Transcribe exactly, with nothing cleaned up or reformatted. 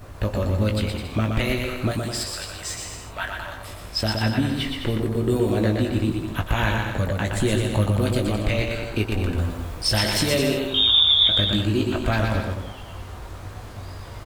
to kod boche mapek manyiso ranyisi mar koth. Sa abich pod odong' mana digri apar kod achiel kod boche mapek e polo. Sa achiel ka digri apar kod